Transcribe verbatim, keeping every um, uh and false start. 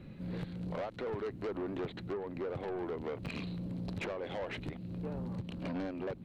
Well, I told Rick Goodwin just to go and get a hold of uh, Charlie Horsky, yeah. and then let